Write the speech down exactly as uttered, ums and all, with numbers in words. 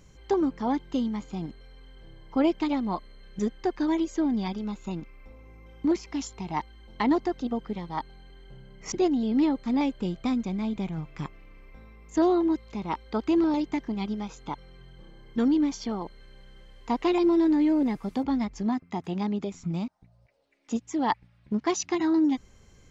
とも変わっていません。これからもずっと変わりそうにありません。もしかしたらあの時僕らはすでに夢を叶えていたんじゃないだろうか。そう思ったらとても会いたくなりました。飲みましょう。宝物のような言葉が詰まった手紙ですね。実は昔から音楽